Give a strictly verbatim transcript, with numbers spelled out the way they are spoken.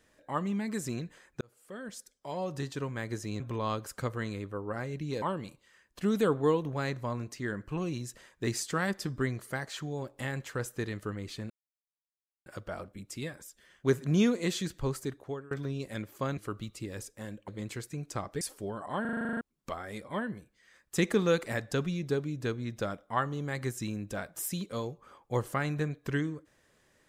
Army Magazine, the first all-digital magazine, blogs covering a variety of Army. Through their worldwide volunteer employees, they strive to bring factual and trusted information about B T S. With new issues posted quarterly and fun for B T S and of interesting topics for Army by Army. Take a look at w w w dot army magazine dot co or find them through